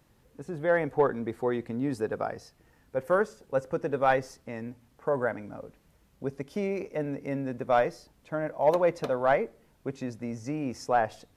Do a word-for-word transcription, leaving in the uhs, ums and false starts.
This is very important before you can use the device. But first, let's put the device in programming mode. With the key in, in the device, turn it all the way to the right, which is the Z slash